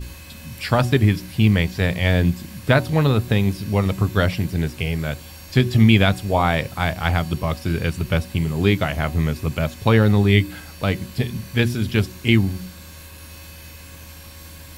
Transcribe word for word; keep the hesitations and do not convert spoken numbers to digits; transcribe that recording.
trusted his teammates, and that's one of the things, one of the progressions in his game that, to, to me, that's why I, I have the Bucks as, as the best team in the league. I have him as the best player in the league. Like, t- this is just a